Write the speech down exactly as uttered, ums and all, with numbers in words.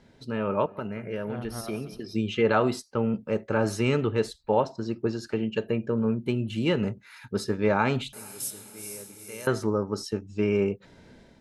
na Europa, né? É onde as Aham. ciências em geral estão é, trazendo respostas e coisas que a gente até então não entendia, né? Você vê Einstein, você vê Tesla, você vê